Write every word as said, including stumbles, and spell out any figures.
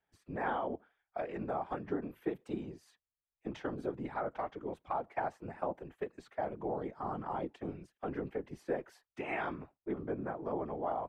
now uh, in the one hundred fifties in terms of the How to Talk to Girls podcast in the health and fitness category on iTunes, one hundred fifty-six. Damn, we haven't been that low in a while.